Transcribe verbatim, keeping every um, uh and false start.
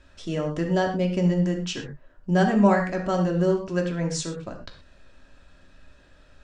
Peel did not make an indenture, not a mark upon the little glittering circlet.